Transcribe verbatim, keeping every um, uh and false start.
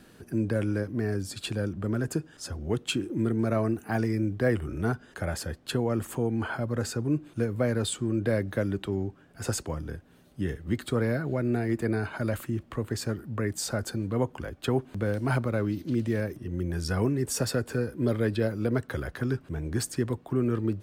እንዳለ መያዝ ይችላል በማለት ሰዎች ምርመራውን አለ እንዳይሉና ከራሳቸው አልፎ ማህበረሰቡን ለቫይረሱ እንዳያጋልጡ አሳስበዋል። የቪክቶሪያ ዋና የጤና ኃላፊ ፕሮፌሰር ብሬት ሳተን በበኩላቸው በማህበራዊ ሚዲያ የሚነዛውን የተሳሳተ መረጃ ለመከላከል መንግስት የበኩሉን እርምጃ